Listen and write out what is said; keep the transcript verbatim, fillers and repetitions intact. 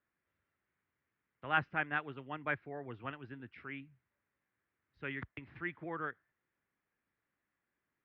The last time that was a one by four was when it was in the tree. So you're getting three quarter